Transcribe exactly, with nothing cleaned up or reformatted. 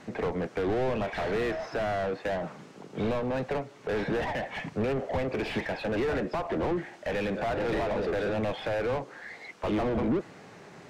entró, me pegó en la cabeza, o sea, no, no entró, no encuentro explicaciones. Y era el empate, ¿no? Era el empate, el balón era uno cero.